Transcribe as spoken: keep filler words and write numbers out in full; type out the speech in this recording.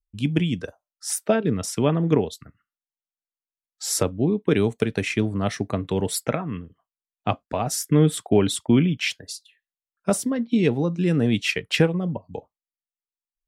гибрида Сталина с Иваном Грозным. С собой Упырев притащил в нашу контору странную, опасную, скользкую личность — Асмодея Владленовича Чернобабу.